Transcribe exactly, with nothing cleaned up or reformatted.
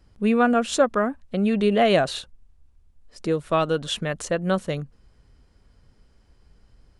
We want our supper, and you delay us." Still Father De Smet said nothing.